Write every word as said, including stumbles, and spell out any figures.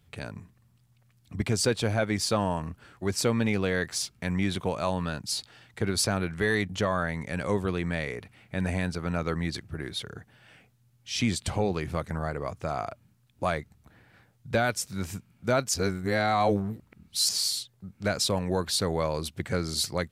Ken. Because such a heavy song with so many lyrics and musical elements could have sounded very jarring and overly made in the hands of another music producer. She's totally fucking right about that. Like, that's the th- that's a, yeah that song works so well is because, like